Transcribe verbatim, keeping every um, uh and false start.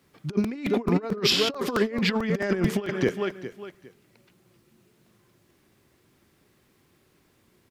The meek would rather suffer injury than inflict it.